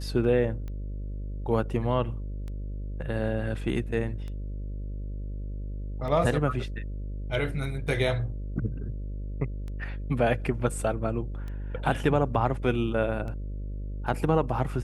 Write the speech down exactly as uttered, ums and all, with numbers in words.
السودان، جواتيمالا. آه في ايه تاني؟ خلاص يا تقريبا معلم، مفيش تاني. عرفنا ان انت جامد. بأكد بس على المعلومة. هات لي بلد بحرف ال هات لي بلد بحرف